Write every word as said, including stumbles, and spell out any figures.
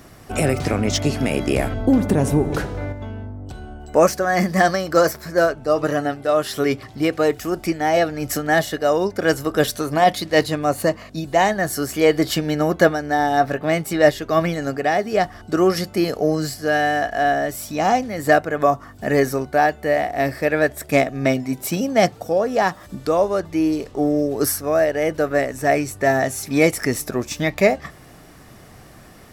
elektroničkih medija. Ultrazvuk. Poštovane dame i gospodo, dobro nam došli. Lijepo je čuti najavnicu našega ultrazvuka, što znači da ćemo se i danas u sljedećim minutama na frekvenciji vašeg omiljenog radija družiti uz uh, uh, sjajne zapravo rezultate hrvatske medicine, koja dovodi u svoje redove zaista svjetske stručnjake.